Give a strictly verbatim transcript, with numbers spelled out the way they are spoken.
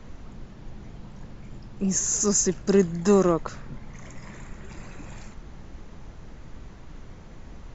Иисус и придурок.